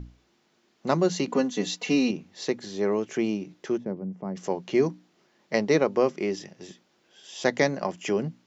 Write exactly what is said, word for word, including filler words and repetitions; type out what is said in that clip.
Number sequence is T six zero three two seven five four Q and date of birth is second of June